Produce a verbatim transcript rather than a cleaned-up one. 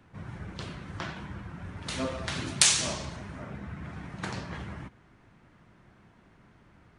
Up, up.